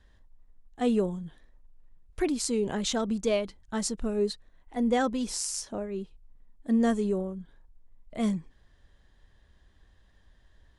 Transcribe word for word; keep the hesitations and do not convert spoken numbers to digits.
A yawn. Pretty soon I shall be dead, I suppose, and they'll be sorry. Another yawn. And